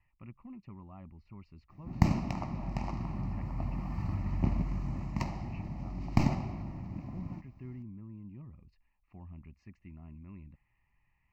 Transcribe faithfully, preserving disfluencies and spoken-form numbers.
but according to reliable sources close to the four hundred thirty million euros, four hundred sixty-nine million